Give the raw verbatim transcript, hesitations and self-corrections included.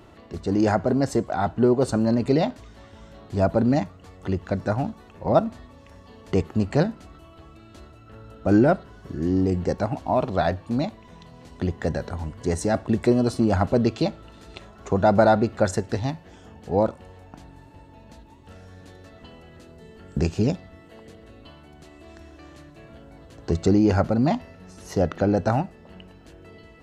तो चलिए यहाँ पर मैं सिर्फ आप लोगों को समझाने के लिए यहाँ पर मैं क्लिक करता हूँ और टेक्निकल पल्लव लिख देता हूँ और राइट में क्लिक कर देता हूँ। जैसे आप क्लिक करेंगे दोस्तों यहाँ पर देखिए छोटा बड़ा भी कर सकते हैं और देखिए। तो चलिए यहाँ पर मैं सेट कर लेता हूँ।